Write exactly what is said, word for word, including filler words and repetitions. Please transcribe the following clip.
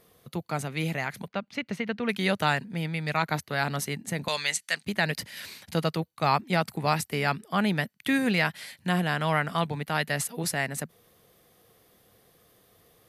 tukkansa vihreäksi, mutta sitten siitä tulikin jotain, mihin Mimmi rakastui ja hän on sen koommin sitten pitänyt tuota tukkaa jatkuvasti ja anime-tyyliä nähdään Noran albumitaiteessa usein ja se